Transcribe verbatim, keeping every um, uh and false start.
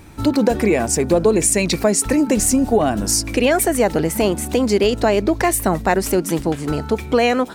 Tudo da Criança e do Adolescente faz trinta e cinco anos. Crianças e adolescentes têm direito à educação para o seu desenvolvimento pleno,